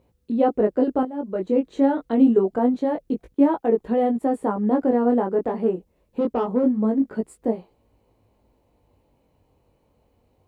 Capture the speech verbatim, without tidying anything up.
या प्रकल्पाला बजेटच्या आणि लोकांच्या इतक्या अडथळ्यांचा सामना करावा लागत आहे हे पाहून मन खचतंय.